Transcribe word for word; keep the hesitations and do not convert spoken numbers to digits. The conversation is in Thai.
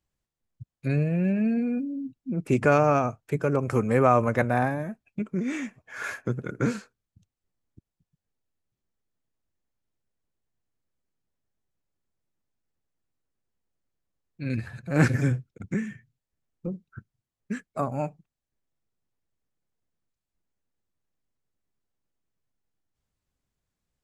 อืมพี่ก็พี่ก็ลงทุนไม่เบาเหมือนกันนะอืมอ๋อ